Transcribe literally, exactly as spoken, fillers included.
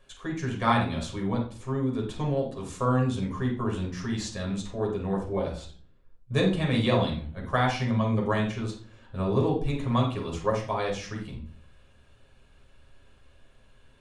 This creature's guiding us. We went through the tumult of ferns and creepers and tree stems toward the northwest. Then came a yelling, a crashing among the branches, and a little pink homunculus rushed by us shrieking.